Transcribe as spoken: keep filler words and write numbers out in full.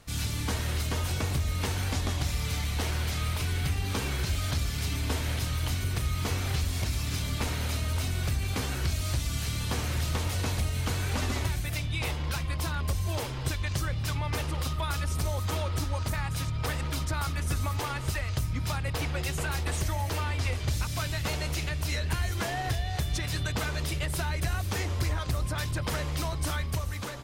Inside the strong-minded, I find the energy and feel irate. Changes the gravity inside of me. We have no time to fret, no time for regret.